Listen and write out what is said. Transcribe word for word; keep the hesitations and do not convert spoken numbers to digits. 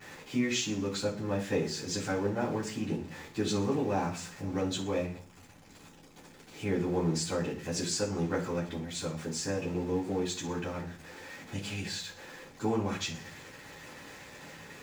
He or she looks up in my face as if I were not worth heeding, gives a little laugh, and runs away. Here the woman started, as if suddenly recollecting herself, and said in a low voice to her daughter, "Make haste. Go and watch it."